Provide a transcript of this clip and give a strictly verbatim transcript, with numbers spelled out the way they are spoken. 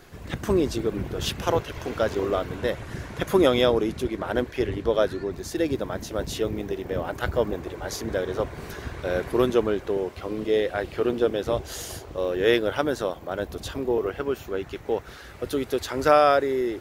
태풍이 지금 또 십팔 호 태풍까지 올라왔는데 태풍 영향으로 이쪽이 많은 피해를 입어가지고 이제 쓰레기도 많지만 지역민들이 매우 안타까운 면들이 많습니다. 그래서 에, 그런 점을 또 경계, 아니 그런 점에서 어, 여행을 하면서 많은 또 참고를 해볼 수가 있겠고, 어쪽이 또 장사리